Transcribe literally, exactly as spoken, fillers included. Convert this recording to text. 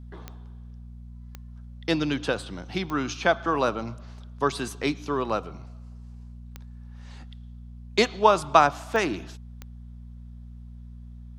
in the New Testament. Hebrews chapter eleven, verses eight through eleven. It was by faith